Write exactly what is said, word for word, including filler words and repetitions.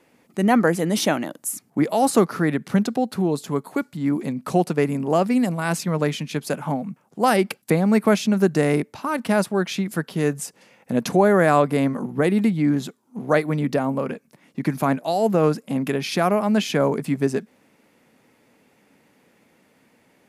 The number's in the show notes. We also created printable tools to equip you in cultivating loving and lasting relationships at home, like Family Question of the Day, podcast worksheet for kids, and a toy royale game ready to use right when you download it. You can find all those and get a shout out on the show if you visit